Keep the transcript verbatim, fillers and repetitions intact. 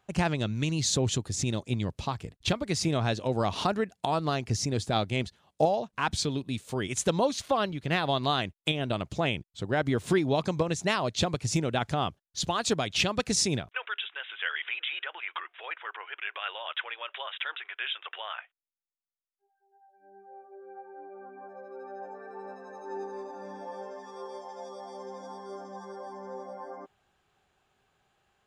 like having a mini social casino in your pocket. Chumba Casino has over one hundred online casino-style games, all absolutely free. It's the most fun you can have online and on a plane. So grab your free welcome bonus now at Chumba Casino dot com. Sponsored by Chumba Casino. No purchase necessary. V G W Group. Void where prohibited by law. twenty-one plus. Terms and conditions apply.